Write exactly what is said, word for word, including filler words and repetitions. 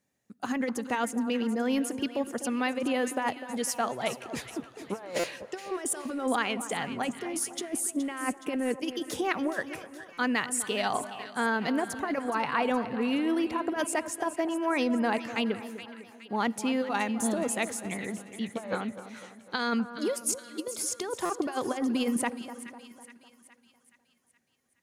hundreds of thousands, maybe millions of people for some of my videos, that just felt like throwing myself in the lion's den. Like, there's just not gonna, it, it can't work on that scale. Um, and that's part of why I don't really talk about sex stuff anymore, even though I kind of want to. I'm still a sex nerd deep down. Um, you, you still talk about lesbian sex